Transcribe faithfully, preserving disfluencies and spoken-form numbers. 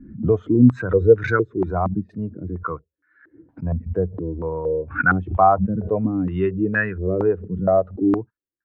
do slunce rozevřel svůj zápisník a řekl: Nechte toho, náš páter to má jedinej v hlavě v pořádku